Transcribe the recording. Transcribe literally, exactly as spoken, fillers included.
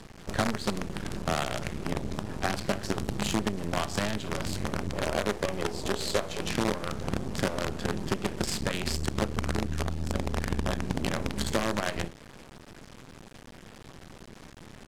cumbersome uh, you know, aspects of shooting in Los Angeles. You know, everything is just such a chore to, to, to get the space to put the crew trucks and, and you know, Star Wagon